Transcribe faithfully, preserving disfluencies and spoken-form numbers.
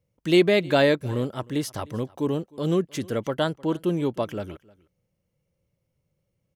Playback गायक म्हणून आपली स्थापणूक करून अनूज चित्रपटांत परतून येवपाक लागलो.